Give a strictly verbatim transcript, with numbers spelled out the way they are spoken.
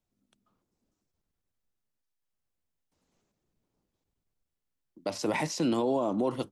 بس بحس ان هو مرهق